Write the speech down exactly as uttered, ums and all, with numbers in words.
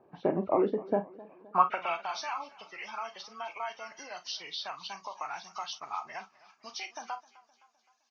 se nyt oli sitten se. Mutta tuota, se auttoi kyllä ihan oikeasti. Mä laitoin yöksi siis semmoisen kokonaisen kasvonaamion. Mutta sitten